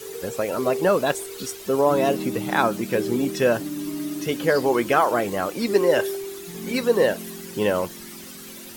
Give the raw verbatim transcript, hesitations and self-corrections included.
And it's like, I'm like, no, that's just the wrong attitude to have, because we need to take care of what we got right now, even if, even if, you know,